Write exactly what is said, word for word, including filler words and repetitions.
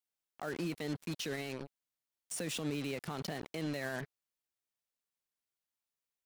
are even featuring social media content in their